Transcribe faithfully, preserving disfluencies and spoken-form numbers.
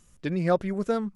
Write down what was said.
Didn't he help you with them?